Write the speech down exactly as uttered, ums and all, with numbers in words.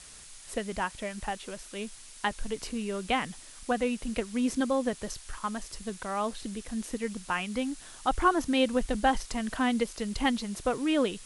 said the doctor impetuously. "I put it to you again, whether you think it reasonable that this promise to the girl should be considered binding, a promise made with the best and kindest intentions, but really,